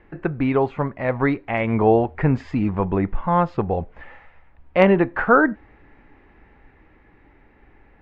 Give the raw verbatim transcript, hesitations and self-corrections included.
at the Beatles from every angle conceivably possible. And it occurred